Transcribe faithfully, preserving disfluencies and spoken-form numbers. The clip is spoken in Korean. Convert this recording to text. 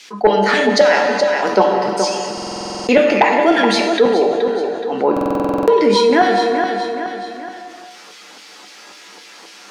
두꺼운 산자, 어떤 거든지 이렇게 나쁜 음식도 뭐 드시면